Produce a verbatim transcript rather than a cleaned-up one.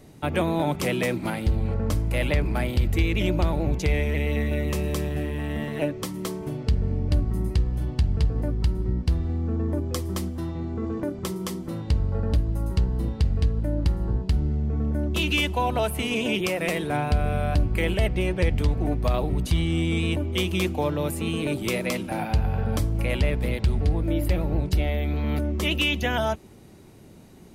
Adon kele mai kele mai tiri mauche Igi kolosi yerela kele debe dugu bauchi Igi kolosi yerela kele be dugu mise uche Igi ja